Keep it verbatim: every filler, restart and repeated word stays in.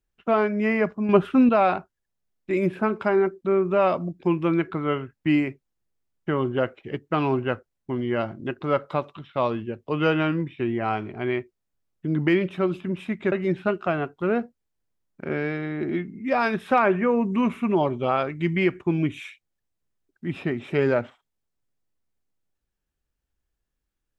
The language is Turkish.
niye yapılmasın da işte insan kaynakları da bu konuda ne kadar bir şey olacak, etmen olacak bu konuya, ne kadar katkı sağlayacak. O da önemli bir şey yani. Hani çünkü benim çalıştığım şirket insan kaynakları e, yani sadece o dursun orada gibi yapılmış bir şey şeyler.